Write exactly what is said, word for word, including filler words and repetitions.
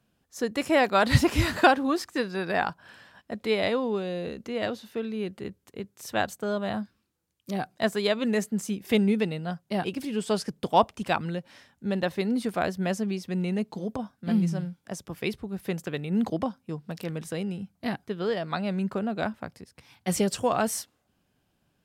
Så det kan jeg godt, det kan jeg godt huske det, det der. At det er jo, øh, det er jo selvfølgelig et, et, et svært sted at være. Ja. Altså, jeg vil næsten sige, find nye veninder. Ja. Ikke fordi du så skal droppe de gamle, men der findes jo faktisk masservis venindegrupper. Man mm. ligesom, altså på Facebook findes der venindegrupper, jo, man kan melde sig ind i. Ja. Det ved jeg, mange af mine kunder gør, faktisk. Altså, jeg tror også,